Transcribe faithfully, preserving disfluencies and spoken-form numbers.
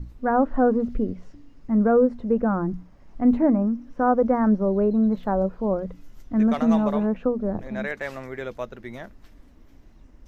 Ralph held his peace, and rose to be gone, and turning, saw the damsel wading the shallow ford, and looking over her shoulder at him.